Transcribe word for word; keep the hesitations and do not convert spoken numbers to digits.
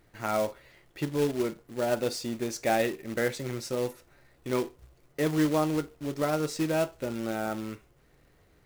how people would rather see this guy embarrassing himself. You know, everyone would, would rather see that than um,